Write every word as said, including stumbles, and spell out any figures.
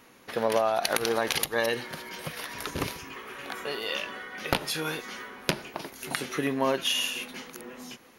like them a lot. I really like the red. But yeah, into it. So pretty much